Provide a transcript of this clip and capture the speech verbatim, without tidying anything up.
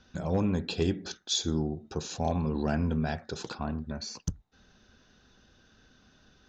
own a cape to perform a random act of kindness.